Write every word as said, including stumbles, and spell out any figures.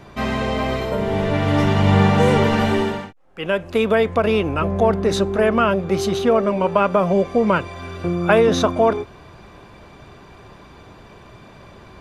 Pinagtibay pa rin ng Korte Suprema ang desisyon ng mababang hukuman. Ayon sa Korte